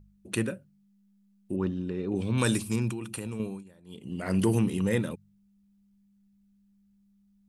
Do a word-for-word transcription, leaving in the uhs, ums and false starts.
وكده. وال- وهما الاتنين دول كانوا يعني عندهم ايمان او